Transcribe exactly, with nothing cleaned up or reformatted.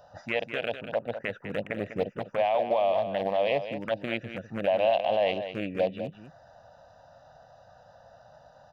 desierto y resulta pues que descubren que el desierto fue agua en alguna vez y una civilización similar a, a la de ellos que vivió allí.